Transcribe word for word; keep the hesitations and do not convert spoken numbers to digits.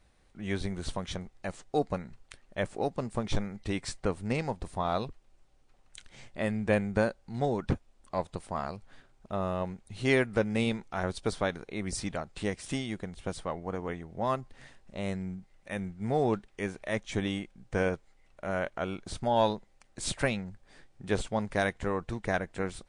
using this function fopen. Fopen function takes the name of the file and then the mode of the file. Um, here the name I have specified is a b c dot t x t. You can specify whatever you want, and and mode is actually the uh, a small string, just one character or two characters